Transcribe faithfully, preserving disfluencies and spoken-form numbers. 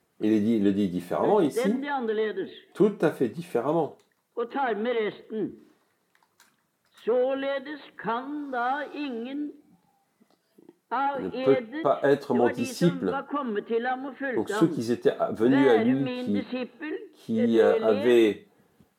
Il est dit, il le dit différemment ici. Tout à fait différemment. Ne peut pas être mon disciple. Donc ceux qui étaient venus à lui, qui, qui avaient